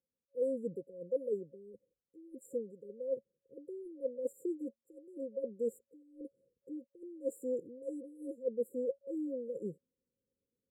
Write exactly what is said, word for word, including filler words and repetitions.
ꯑꯩꯒꯤ ꯗꯨꯀꯥꯟꯗ ꯂꯩꯕ ꯄꯣꯠꯁꯤꯡꯒꯤꯗꯃꯛ ꯑꯗꯣꯝꯅ ꯃꯁꯤꯒꯤ ꯆꯠꯅꯔꯤꯕ ꯗꯤꯁꯀꯥꯎꯟꯠ ꯀꯨꯄꯟ ꯑꯁꯤ ꯂꯩꯔꯣꯏ ꯍꯥꯏꯕꯁꯤ ꯑꯩ ꯉꯛꯏ꯫